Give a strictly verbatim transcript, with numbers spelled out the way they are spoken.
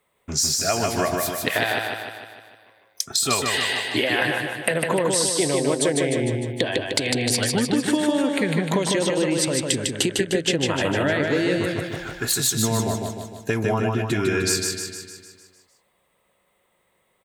That was rough. Yeah. So, yeah. And of course, you know, what's her name? Danny's like, what the fuck? And of course, the other lady's like, dude, keep your bitch in line, all right? This is normal. They wanted to do this.